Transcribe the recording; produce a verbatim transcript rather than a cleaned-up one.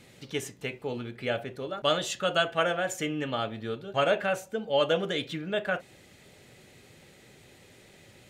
Bir kesik tek kollu bir kıyafeti olan. Bana şu kadar para ver seninim abi diyordu. Para kastım, o adamı da ekibime kat.